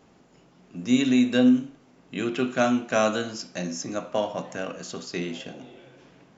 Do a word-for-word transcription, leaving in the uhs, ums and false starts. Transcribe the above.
D'Leedon Yio Chu Kang Gardens and Singapore Hotel Association